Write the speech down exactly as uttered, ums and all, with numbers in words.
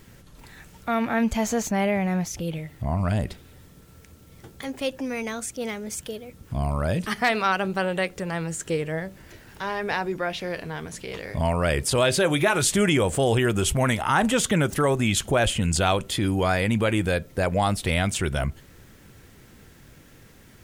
Um, I'm Tessa Snyder, and I'm a skater. All right. I'm Peyton Marinelski, and I'm a skater. All right. I'm Autumn Benedict, and I'm a skater. I'm Abby Brushert, and I'm a skater. All right. So I said we got a studio full here this morning. I'm just going to throw these questions out to uh, anybody that, that wants to answer them.